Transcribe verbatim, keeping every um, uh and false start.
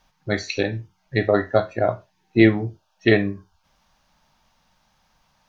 Maesllyn ei foicotio, Huw, Jin